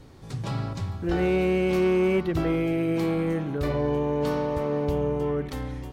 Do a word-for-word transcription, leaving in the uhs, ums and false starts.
Lead me, Lord.